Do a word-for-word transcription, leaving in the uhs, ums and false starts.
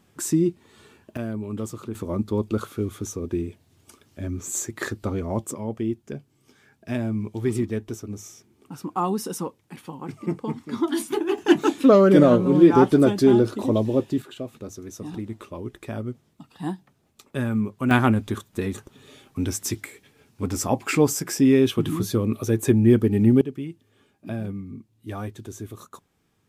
gewesen, ähm, und also ein bisschen verantwortlich für, für so die ähm, Sekretariatsarbeiten. Ähm, und wie sie dort so ein... Also alles so erfahren im Podcast. Genau, und wir haben dort natürlich kollaborativ geschafft, also wie so eine ja. kleine Cloud gegeben. Okay. Ähm, und dann habe ich natürlich gedacht, und das Zeug, wo das abgeschlossen war, wo mhm. die Fusion, also jetzt im Neu bin ich nicht mehr dabei, ähm, ja, ich habe das einfach